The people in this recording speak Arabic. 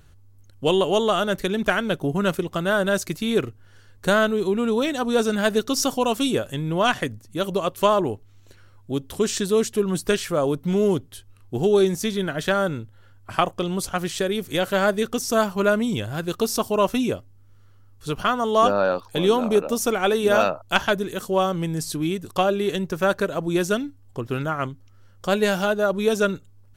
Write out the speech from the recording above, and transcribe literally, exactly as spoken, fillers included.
والله والله أنا تكلمت عنك وهنا في القناة ناس كتير كانوا يقولوا لي وين أبو يزن هذه قصة خرافية، إن واحد ياخدوا أطفاله وتخش زوجته المستشفى وتموت وهو ينسجن عشان حرق المصحف الشريف. يا أخي هذه قصة هلامية، هذه قصة خرافية. سبحان الله. اليوم لا بيتصل علي لا. أحد الإخوة من السويد قال لي أنت فاكر أبو يزن؟ قلت له نعم. قال لي هذا أبو يزن